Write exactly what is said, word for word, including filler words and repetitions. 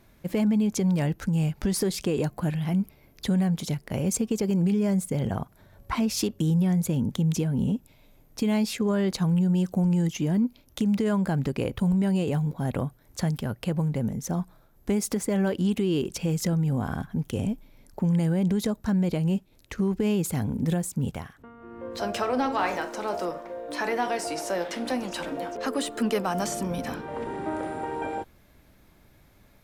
페미니즘 열풍의 불쏘시개 역할을 한 조남주 작가의 세계적인 밀리언셀러 팔십이 년생 김지영이 지난 시월 정유미 공유 주연, 김도영 감독의 동명의 영화로 전격 개봉되면서 베스트셀러 일 위 재점유와 함께 국내외 누적 판매량이 두 배 이상 늘었습니다. 전 결혼하고 아이 낳더라도 잘해 나갈 수 있어요, 팀장님처럼요. 하고 싶은 게 많았습니다.